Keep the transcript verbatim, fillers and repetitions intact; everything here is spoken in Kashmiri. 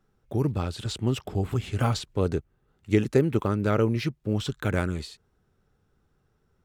کوٚر بازرس منٛز خوف و ہراس پٲدٕ ییٚلہ تٔمۍ دکاندارو نش پونسہٕ کڈان ٲسۍ۔